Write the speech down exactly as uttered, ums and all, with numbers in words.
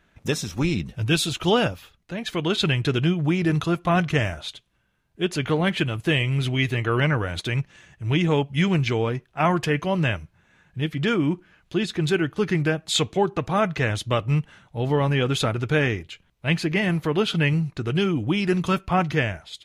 This is Weed. And this is Cliff. Thanks for listening to the new Weed and Cliff podcast. It's a collection of things we think are interesting, and we hope you enjoy our take on them. And if you do, please consider clicking that Support the Podcast button over on the other side of the page. Thanks again for listening to the new Weed and Cliff podcast.